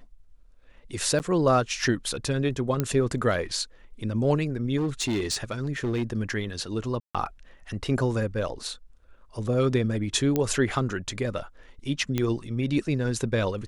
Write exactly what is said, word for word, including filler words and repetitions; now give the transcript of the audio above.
If several large troops are turned into one field to graze, in the morning the muleteers have only to lead the madrinas a little apart and tinkle their bells. Although there may be two or three hundred together, each mule immediately knows the bell of